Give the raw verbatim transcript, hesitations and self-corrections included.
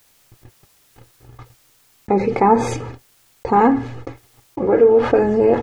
Vai ficar assim, tá? Agora eu vou fazer